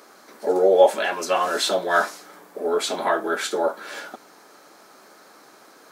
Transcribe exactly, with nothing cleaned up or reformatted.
or roll off of Amazon or somewhere, or some hardware store.